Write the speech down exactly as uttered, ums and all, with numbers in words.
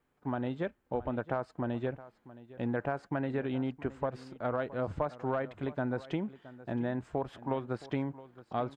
manager. Open the task manager. In the task manager, you need to first uh, right, uh, first right click on the stream and then force close the stream. Also